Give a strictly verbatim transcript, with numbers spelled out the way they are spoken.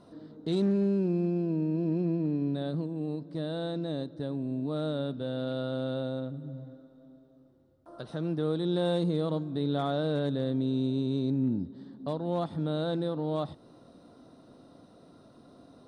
إنه كان توابا. الحمد لله رب العالمين الرحمن الرحيم